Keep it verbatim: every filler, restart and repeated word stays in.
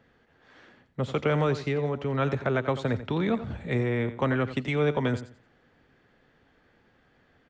Nosotros hemos decidido como tribunal dejar la causa en estudio eh, con el objetivo de comenzar